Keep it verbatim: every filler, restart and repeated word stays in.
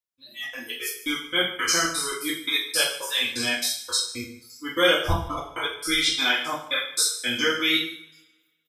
And if you remember terms of review, we did several things in experts. We read a poem about accretion, and I talked about entropy.